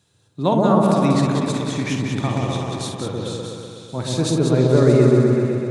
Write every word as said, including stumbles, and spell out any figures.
Long after these constitutional powers were dispersed, my sister lay very ill.